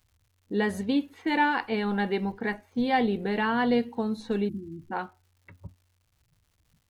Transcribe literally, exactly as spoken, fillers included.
La Svizzera è una democrazia liberale consolidata.